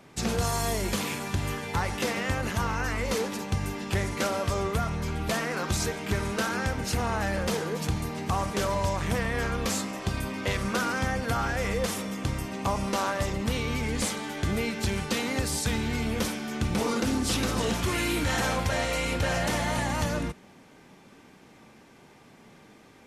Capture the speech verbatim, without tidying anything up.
Like I can't hide, can't cover up that I'm sick and I'm tired of your hands in my life. On my knees, need to deceive. Wouldn't you agree now, baby?